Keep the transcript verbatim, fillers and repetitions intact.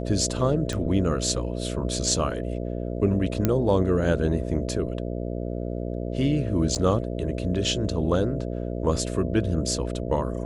It is time to wean ourselves from society when we can no longer add anything to it. He who is not in a condition to lend must forbid himself to borrow.